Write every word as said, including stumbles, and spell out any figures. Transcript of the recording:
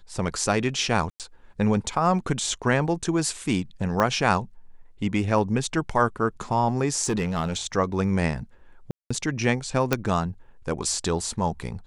some excited shouts, and when Tom could scramble to his feet and rush out, he beheld Mister Parker calmly sitting on a struggling man, while Mister Jenks held a gun that was still smoking.